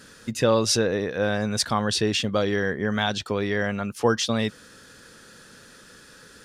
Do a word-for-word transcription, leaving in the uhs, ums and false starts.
details uh, uh, in this conversation about your, your magical year. And unfortunately,